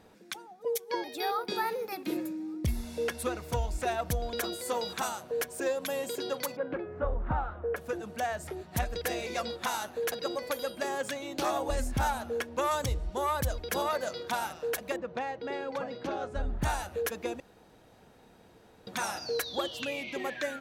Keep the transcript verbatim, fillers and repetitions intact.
Joe Bandit. twenty-four seven, I'm so hot. See me, see the way you look so hot. I'm feeling blessed, every day I'm hot. I got my fire blazing, always hot. Burning, more up, more up, hot. I got the bad man running cause I'm hot. Go get me hot. Watch me do my thing.